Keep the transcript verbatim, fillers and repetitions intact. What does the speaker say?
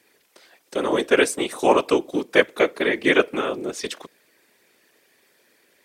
То е много интересно и хората около теб как реагират на, на всичко.